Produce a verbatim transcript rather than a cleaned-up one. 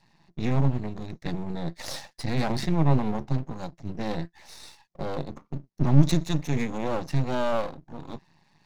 이용하는 거기 때문에 제 양심으로는 못할 것 같은데 어, 너무 직접적이고요. 제가 그